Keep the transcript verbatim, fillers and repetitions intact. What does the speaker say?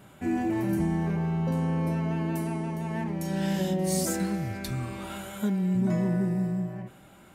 Sentuhanmu